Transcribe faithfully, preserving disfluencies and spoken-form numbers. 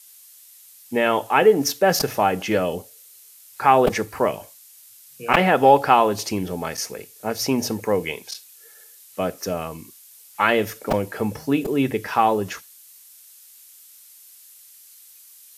Now, I didn't specify, Joe, college or pro. Yeah. I have all college teams on my slate. I've seen some pro games. But um, I have gone completely the college.